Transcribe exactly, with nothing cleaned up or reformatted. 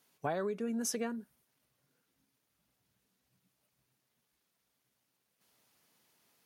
Why are we doing this again?